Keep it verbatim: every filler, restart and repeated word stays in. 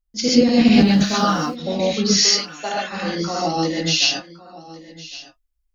Tu angen yn llaw pob bwysig darparu gofal i ddensio.